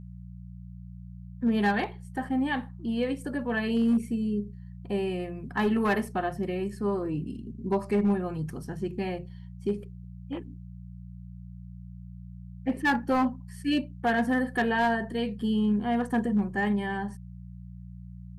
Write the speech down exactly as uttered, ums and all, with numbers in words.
Mira, ve, está genial. Y he visto que por ahí sí eh, hay lugares para hacer eso y bosques muy bonitos. Así que sí, es que- sí, exacto, sí, para hacer escalada, trekking, hay bastantes montañas.